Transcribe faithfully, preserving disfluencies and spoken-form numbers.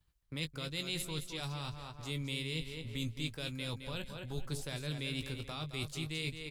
मैं कदें नहीं सोचेआ हा जे मेरे विनती करने उप्पर बुक सैलर मेरी इक कताब बेची देग।